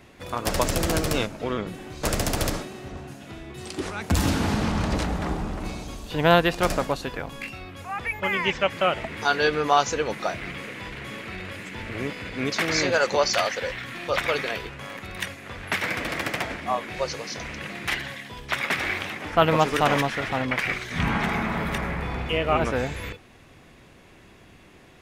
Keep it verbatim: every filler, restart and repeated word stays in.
あの場所にねおるん。死に目のディストラプター壊しといてよ。ここにディストラプターある。あ、ルーム回せるもう一回。む、むちゃくちゃから壊したそれ。こ壊れてない。あ、壊した壊した。サルマスサルマスサルマス。映画ある。